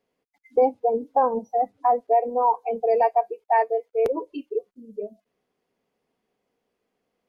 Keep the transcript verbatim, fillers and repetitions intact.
Desde entonces alternó entre la capital del Perú y Trujillo.